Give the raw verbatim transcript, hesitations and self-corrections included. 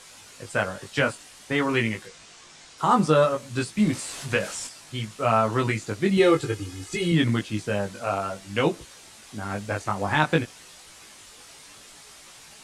et cetera. It's just they were leading a coup. Hamza disputes this. He uh, released a video to the B B C in which he said, uh, nope, nah, that's not what happened.